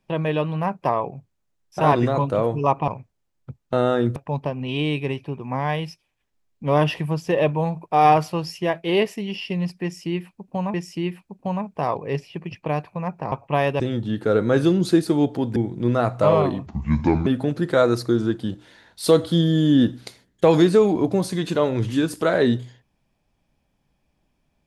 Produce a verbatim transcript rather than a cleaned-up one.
é melhor no Natal, Ah, no sabe? Quando tu for Natal. lá para Ah, en- Ponta Negra e tudo mais. Eu acho que você é bom associar esse destino específico com na- específico com Natal, esse tipo de prato com Natal. A praia da entendi, cara. Mas eu não sei se eu vou poder no no Natal aí, ah, porque tá meio complicado as coisas aqui. Só que talvez eu, eu consiga tirar uns dias pra ir.